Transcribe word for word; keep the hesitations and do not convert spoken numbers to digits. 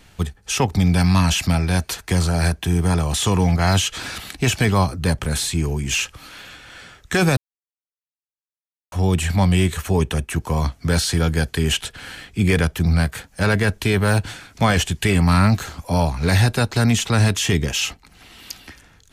hogy sok minden más mellett kezelhető vele a szorongás, és még a depresszió is. Követ, hogy ma még folytatjuk a beszélgetést ígéretünknek eleget téve. Ma esti témánk a lehetetlen is lehetséges.